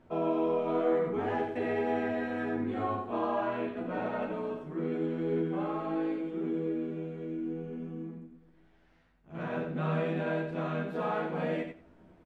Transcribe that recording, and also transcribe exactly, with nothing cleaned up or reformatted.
For with him you'll fight the battle through, fight through. At night at times I wake